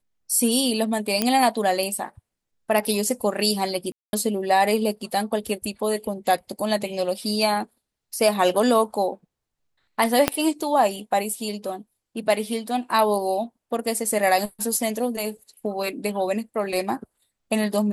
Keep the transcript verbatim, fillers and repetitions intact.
Sí, los mantienen en la naturaleza para que ellos se corrijan, le quitan los celulares, le quitan cualquier tipo de contacto con la tecnología. O sea, es algo loco. Ah, ¿sabes quién estuvo ahí? Paris Hilton. Y Paris Hilton abogó porque se cerraran esos centros de, joven- de jóvenes problemas en el